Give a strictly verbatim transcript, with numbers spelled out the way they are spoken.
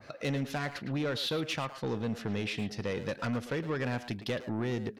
And in fact, we are so chock full of information today that I'm afraid we're going to have to get rid